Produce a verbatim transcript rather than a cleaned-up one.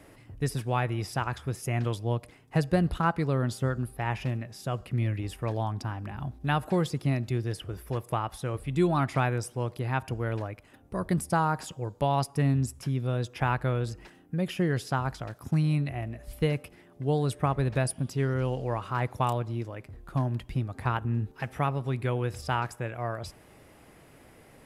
This is why the socks with sandals look has been popular in certain fashion sub-communities for a long time now. Now, of course, you can't do this with flip-flops, so if you do want to try this look, you have to wear like Birkenstocks or Bostons, Tevas, Chacos. Make sure your socks are clean and thick. Wool is probably the best material, or a high quality like combed Pima cotton. I'd probably go with socks that are